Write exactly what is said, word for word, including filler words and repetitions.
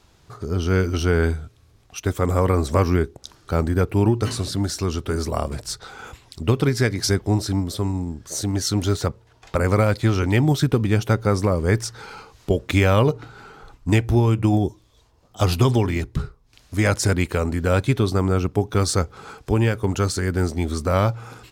že, že Štefan Havran zvažuje kandidatúru, tak som si myslel, že to je zlá vec. Do tridsať sekúnd si, som, si myslím, že sa prevrátil, že nemusí to byť až taká zlá vec, pokiaľ nepôjdu až do volieb viacerí kandidáti. To znamená, že pokiaľ sa po nejakom čase jeden z nich vzdá,